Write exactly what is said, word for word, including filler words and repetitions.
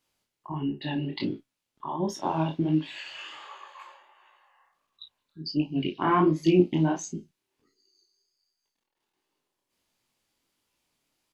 Und dann mit dem Ausatmen kannst du nochmal die Arme sinken lassen.